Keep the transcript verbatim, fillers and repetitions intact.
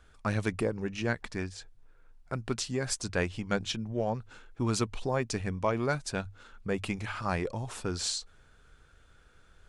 I have again rejected. And but yesterday he mentioned one who has applied to him by letter, making high offers.